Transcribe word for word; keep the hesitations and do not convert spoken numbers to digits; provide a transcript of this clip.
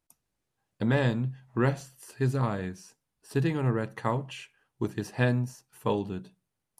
A man rests his eyes sitting on a red couch with his hands folded.